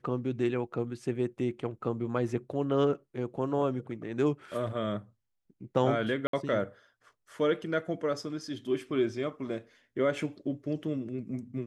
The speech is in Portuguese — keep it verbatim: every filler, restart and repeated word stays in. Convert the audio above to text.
câmbio dele é o câmbio C V T, que é um câmbio mais econo- econômico, entendeu? Aham. Ah, Então, tipo legal, assim, cara. Fora que na comparação desses dois, por exemplo, né, eu acho o, o ponto, um, um- um